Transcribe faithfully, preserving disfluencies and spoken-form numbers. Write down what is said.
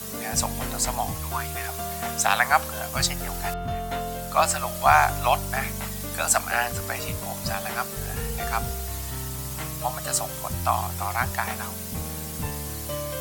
นะส่งผลต่อสมองด้วยนะครับสารระงับเหงื่อก็เช่นเดียวกันก็สรุปว่าลดนะเครื่องสำอางสเปรย์ฉีดผมสารระงับเหงื่อนะครับเพราะมันจะส่งผลต่อต่อร่างกายเรา